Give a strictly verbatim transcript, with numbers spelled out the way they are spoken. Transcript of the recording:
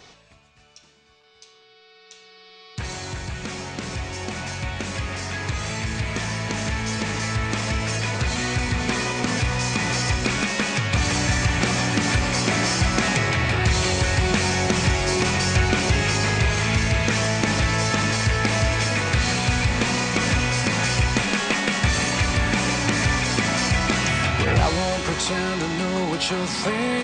Pretend to know what you're thinking.